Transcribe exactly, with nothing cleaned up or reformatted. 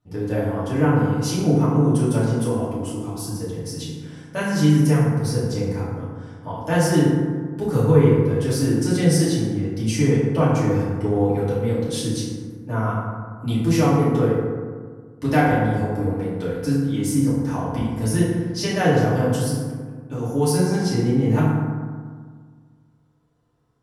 对不对？就让你心无旁骛，就专心做好读书考试这件事情。但是其实这样不是很健康嘛。但是不可讳言的就是这件事情也的确断绝很多有的没有的事情。那你不需要面对，不代表你以后不用面对，这也是一种逃避。可是现在的小朋友就是呃活生生血淋淋，他